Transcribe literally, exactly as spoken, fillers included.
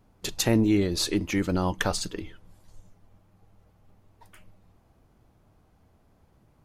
to ten years in juvenile custody.